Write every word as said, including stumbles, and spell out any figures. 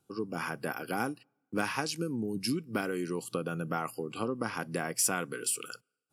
رو به حد اقل و حجم موجود برای رخ دادن برخوردها رو به حد اکثر برسونن.